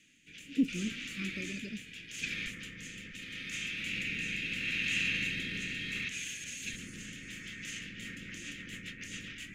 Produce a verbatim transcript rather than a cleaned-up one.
Santai banget ya.